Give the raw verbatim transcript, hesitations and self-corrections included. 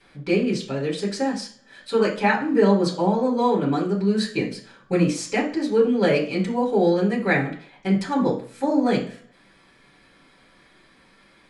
dazed by their success, so that Cap'n Bill was all alone among the Blueskins when he stepped his wooden leg into a hole in the ground and tumbled full length.